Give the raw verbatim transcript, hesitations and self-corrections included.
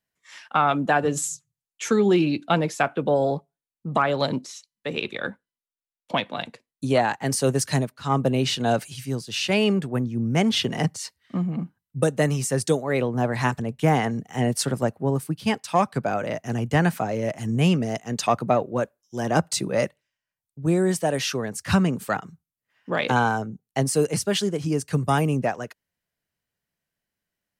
Um, that is truly unacceptable, violent behavior, point blank. Yeah. And so this kind of combination of he feels ashamed when you mention it, mm-hmm. but then he says, don't worry, it'll never happen again. And it's sort of like, well, if we can't talk about it and identify it and name it and talk about what led up to it, where is that assurance coming from? Right. Um, and so especially that he is combining that, like,